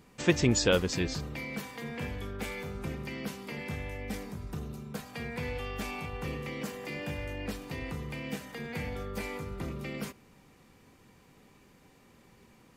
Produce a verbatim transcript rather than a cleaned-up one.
Fitting services.